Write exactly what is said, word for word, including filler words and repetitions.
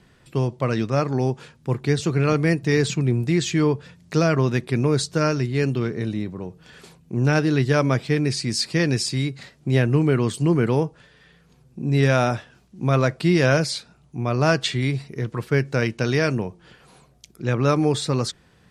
para ayudarlo, porque eso generalmente es un indicio claro de que no está leyendo el libro. Nadie le llama Génesis, Génesis, ni a Números, número, ni a Malaquías, Malachi, el profeta italiano. Le hablamos a las